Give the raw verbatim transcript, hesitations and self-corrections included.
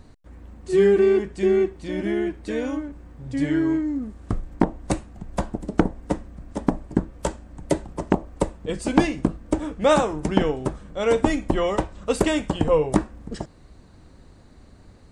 Do do do do do do do. It's me, Mario, and I think you're a skanky hoe.